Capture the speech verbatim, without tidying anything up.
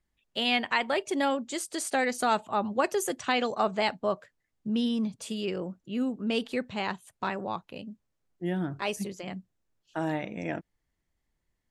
And I'd like to know, just to start us off, um, what does the title of that book mean to you? You Make Your Path by Walking. Yeah. Hi, Suzanne. I am.